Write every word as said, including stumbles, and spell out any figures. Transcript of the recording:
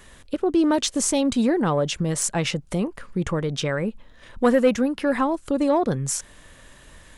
"It will be much the same to your knowledge, miss, I should think," retorted Jerry, "whether they drink your health or the old un's."